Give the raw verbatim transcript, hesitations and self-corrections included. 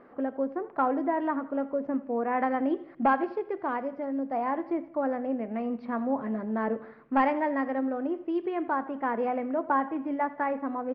హక్కుల కోసం కౌలుదారుల హక్కుల కోసం పోరాడాలని భవిష్యత్తు కార్యాచరణను తయారు చేసుకోవాలని నిర్ణయించాము అని అన్నారు. వరంగల్ నగరంలోని సిపిఎం పార్టీ కార్యాలయంలో పార్టీ జిల్లా స్థాయి సమావేశం